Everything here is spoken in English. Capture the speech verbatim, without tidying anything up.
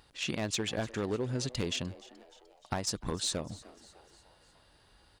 She answers after a little hesitation, "I suppose so."